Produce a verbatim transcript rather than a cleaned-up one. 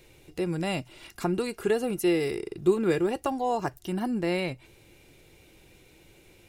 때문에 감독이 그래서 이제 논외로 했던 것 같긴 한데